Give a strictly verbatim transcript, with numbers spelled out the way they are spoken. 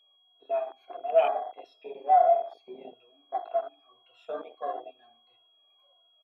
La enfermedad es heredada siguiendo un patrón autosómico dominante.